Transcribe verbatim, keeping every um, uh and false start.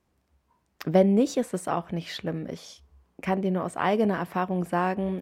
Wenn nicht, ist es auch nicht schlimm. Ich kann dir nur aus eigener Erfahrung sagen,